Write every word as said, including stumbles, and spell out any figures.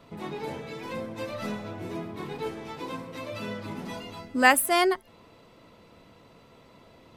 Lesson